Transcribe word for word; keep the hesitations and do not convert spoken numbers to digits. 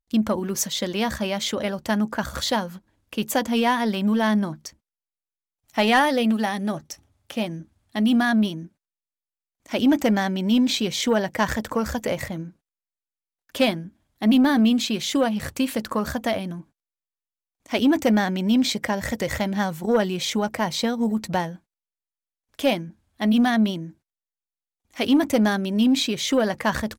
אם פאולוס השליח היה שואל אותנו כך עכשיו, כיצד היה עלינו לענות? היה עלינו לענות, כן, אני מאמין. האם אתם מאמינים שישוע לקח את כל חטאיכם? כן, אני מאמין שישוע החטיף את כל חטאינו. האם אתם מאמינים שכל חטאיכם העברו על ישוע כאשר הוא הוטבל? כן, אני מאמין. האם אתם מאמינים שישוע לקח את